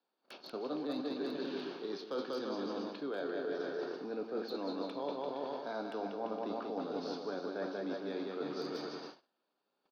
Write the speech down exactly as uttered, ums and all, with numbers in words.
So what I'm going to do is focus on two areas. I'm going to focus on the top and on one of the corners where the legs meet the aprons.